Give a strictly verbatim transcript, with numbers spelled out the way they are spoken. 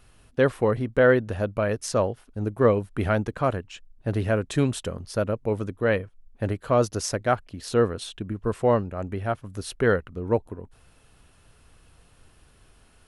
Therefore he buried the head by itself in the grove behind the cottage, and he had a tombstone set up over the grave, and he caused a sagaki service to be performed on behalf of the spirit of the Rokurok.